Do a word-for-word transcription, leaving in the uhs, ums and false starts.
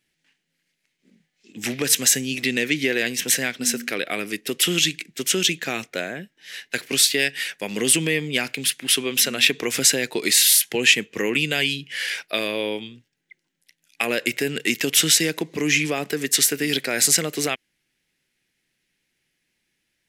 vůbec jsme se nikdy neviděli, ani jsme se nějak nesetkali, ale vy to, co, řík, to, co říkáte, tak prostě vám rozumím, nějakým způsobem se naše profese jako i společně prolínají, um, ale i, ten, i to, co si jako prožíváte, vy, co jste teď říkali, já jsem se na to záměrně